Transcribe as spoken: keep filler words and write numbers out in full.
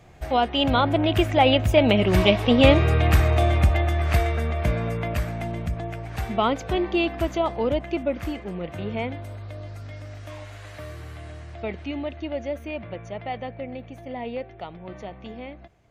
ख्वातीन मां बनने की सलाहियत से महरूम रहती हैं। बांझपन की एक वजह औरत की बढ़ती उम्र भी है। बढ़ती उम्र की वजह से बच्चा पैदा करने की सलाहियत कम हो जाती है।